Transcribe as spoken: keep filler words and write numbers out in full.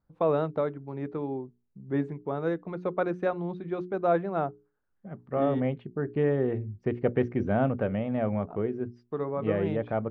falando tal de Bonito, de vez em quando, aí começou a aparecer anúncio de hospedagem lá. É, E provavelmente porque você fica pesquisando também, né, alguma coisa, e aí provavelmente. acaba